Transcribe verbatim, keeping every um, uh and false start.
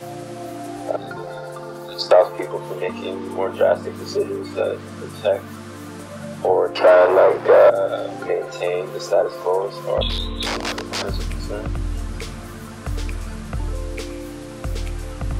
uh, it stops people from making more drastic decisions that protect or can like uh, maintain the status quo as far as concerned.